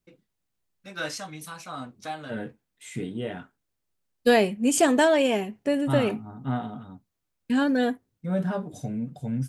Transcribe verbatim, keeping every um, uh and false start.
那个橡皮擦上沾了血液啊。对，你想到了耶，对对啊对。啊啊啊啊！然后呢？因为它红红